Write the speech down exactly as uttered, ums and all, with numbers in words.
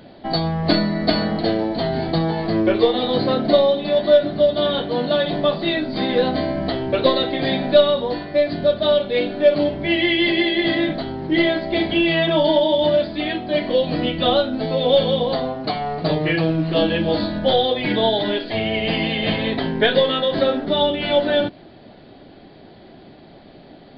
Perdónanos, Antonio, perdónanos la impaciencia, perdona que vengamos esta tarde a interrumpir. Y es que quiero decirte con mi canto lo que nunca le hemos podido decir. Perdónanos, Antonio, perdónanos.